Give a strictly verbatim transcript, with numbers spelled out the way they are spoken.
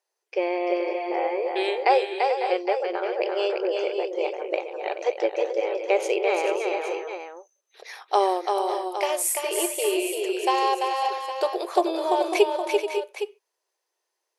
Kê ê, ê, nếu mà nói bạn nghe nhiều thể loại nhạc mà bạn, bạn thích cái cái ca sĩ nào? Ờ, ờ, ca sĩ thì thực ra tôi cũng không không thích thích thích thích